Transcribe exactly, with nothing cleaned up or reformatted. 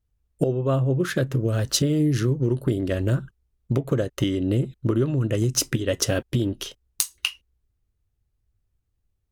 Obubaho bushatu bwa kyenju burukwingana bukuratiine buri omunda y'ekipiira kya pinki.